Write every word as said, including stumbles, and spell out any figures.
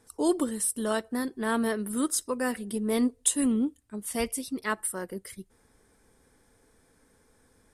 Oberstleutnant nahm er im Würzburger Regiment Thüngen am Pfälzischen Erbfolgekrieg.